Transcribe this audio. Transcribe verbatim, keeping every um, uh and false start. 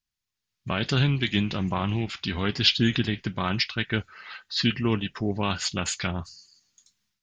Weiterhin beginnt am Bahnhof die heute stillgelegte Bahnstrecke Szydło–Lipowa–Śląska.